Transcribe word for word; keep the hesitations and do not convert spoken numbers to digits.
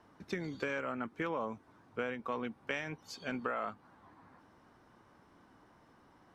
Sitting there on a pillow, wearing only pants and bra.